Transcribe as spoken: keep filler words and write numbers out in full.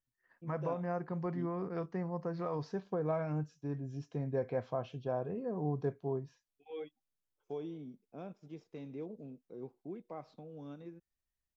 Mas Então, Balneário Camboriú, eu tenho vontade de ir lá. Você foi lá antes deles estender aqui a faixa de areia ou depois? foi, foi antes de estender, um, eu fui, passou um ano